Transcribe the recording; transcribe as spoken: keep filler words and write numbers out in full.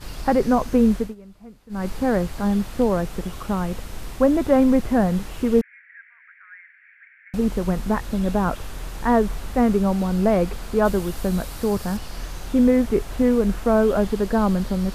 Had it not been for the intention I cherished, I am sure I should have cried. When the dame returned, she was the heater went rattling about, as, standing on one leg, the other was so much shorter, she moved it to and fro over the garment on the